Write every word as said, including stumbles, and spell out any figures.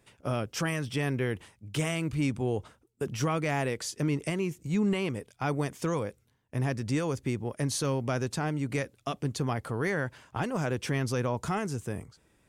uh, transgendered, gang people, drug addicts. I mean, any you name it, I went through it and had to deal with people. And so by the time you get up into my career, I know how to translate all kinds of things.